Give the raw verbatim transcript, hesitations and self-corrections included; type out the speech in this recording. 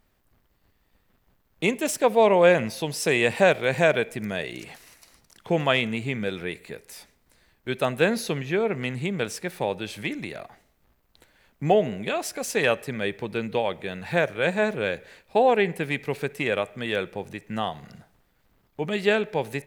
Inte ska var och en som säger Herre, Herre till mig komma in i himmelriket, utan den som gör min himmelske faders vilja. Många ska säga till mig på den dagen, Herre, Herre, har inte vi profeterat med hjälp av ditt namn och med hjälp av ditt